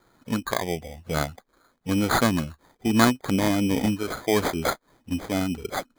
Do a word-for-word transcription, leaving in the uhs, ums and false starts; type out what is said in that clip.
improbable that, in the summer, he might command the English forces in Flanders.